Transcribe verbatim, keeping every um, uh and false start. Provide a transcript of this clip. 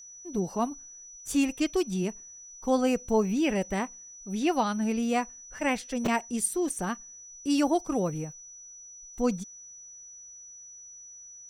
Духом тільки тоді, коли повірите в Євангеліє хрещення Ісуса і Його крові. Подія